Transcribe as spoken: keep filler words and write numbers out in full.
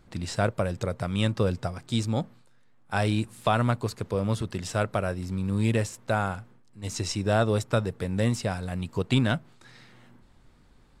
utilizar para el tratamiento del tabaquismo. Hay fármacos que podemos utilizar para disminuir esta necesidad o esta dependencia a la nicotina.